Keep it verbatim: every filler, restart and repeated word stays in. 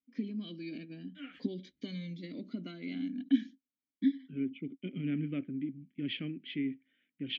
klima alıyor eve. Koltuktan önce. O kadar yani. Evet, çok önemli zaten bir yaşam şeyi. Yaşam